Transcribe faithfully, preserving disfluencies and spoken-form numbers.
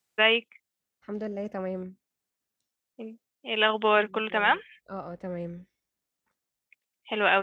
ازيك؟ الحمد لله تمام. ايه الاخبار؟ كله تمام؟ اه اه تمام. حلو قوي.